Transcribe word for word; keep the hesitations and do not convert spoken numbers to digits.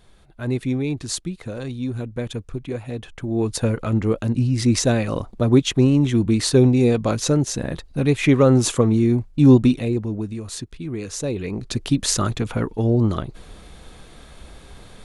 And if you mean to speak her, you had better put your head towards her under an easy sail, by which means you'll be so near by sunset that if she runs from you, you will be able with your superior sailing to keep sight of her all night.